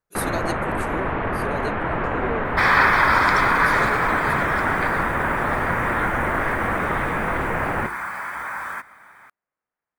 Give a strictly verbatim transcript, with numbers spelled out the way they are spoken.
Cela dépend, tu vois. Cela dépend de. Cela dépend de ce que tu veux.